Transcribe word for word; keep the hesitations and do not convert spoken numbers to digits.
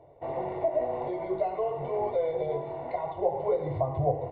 If you cannot do uh, uh, catwalk, do elephant walk.